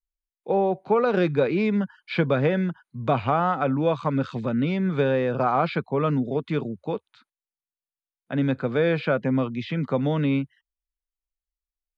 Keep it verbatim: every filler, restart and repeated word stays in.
או כל הרגעים שבהם בהה על לוח המכוונים וראה שכל הנורות ירוקות? אני מקווה שאתם מרגישים כמוני